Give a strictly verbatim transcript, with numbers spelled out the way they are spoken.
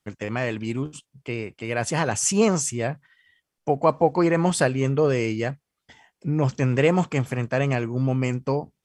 el tema del virus, que, que gracias a la ciencia, poco a poco iremos saliendo de ella. Nos tendremos que enfrentar en algún momento